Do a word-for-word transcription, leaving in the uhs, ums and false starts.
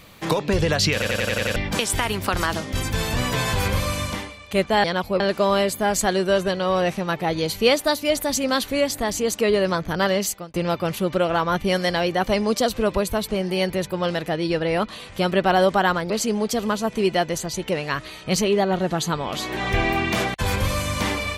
COPE de la Sierra. Estar informado. ¿Qué tal? Mañana jueves, ¿cómo estás? Saludos de nuevo de Gemma Calles. Fiestas, fiestas y más fiestas. Y es que Hoyo de Manzanares continúa con su programación de Navidad. Hay muchas propuestas pendientes como el Mercadillo Breo que han preparado para mañana y muchas más actividades. Así que venga, enseguida las repasamos.